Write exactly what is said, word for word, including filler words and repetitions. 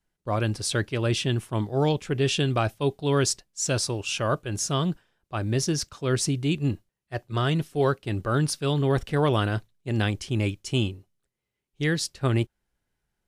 brought into circulation from oral tradition by folklorist Cecil Sharp and sung by Missus Clercy Deaton at Mine Fork in Burnsville, North Carolina in nineteen eighteen. Here's Tony.